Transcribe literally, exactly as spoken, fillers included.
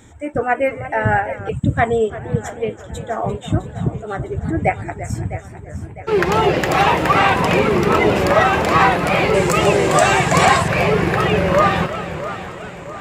তোমাদের একটুখানি মিছিলের কিছুটা অংশ তোমাদের একটু দেখা দেখা দেখা দেখা